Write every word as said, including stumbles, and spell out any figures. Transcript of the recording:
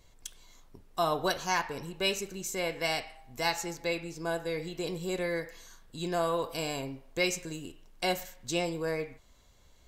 uh, what happened. He basically said that that's his baby's mother. He didn't hit her, you know, and basically F January.